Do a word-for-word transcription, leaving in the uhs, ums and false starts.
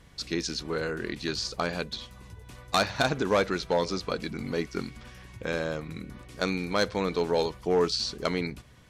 Cases where it just I had I had the right responses but I didn't make them, um, and my opponent overall, of course, I mean,